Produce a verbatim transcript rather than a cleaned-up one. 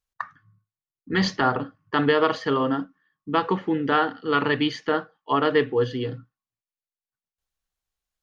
Més tard, també a Barcelona, va cofundar la revista Hora de Poesia.